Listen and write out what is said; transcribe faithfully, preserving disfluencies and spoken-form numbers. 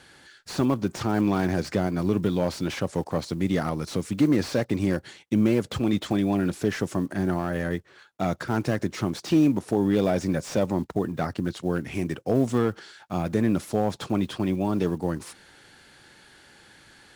some of the timeline has gotten a little bit lost in the shuffle across the media outlets. So if you give me a second here, in May of twenty twenty-one, an official from N R A uh, contacted Trump's team before realizing that several important documents weren't handed over. Uh, then in the fall of twenty twenty-one, they were going